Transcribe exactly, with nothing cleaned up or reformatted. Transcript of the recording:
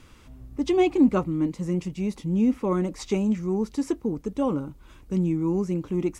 The Jamaican government has introduced new foreign exchange rules to support the dollar. The new rules include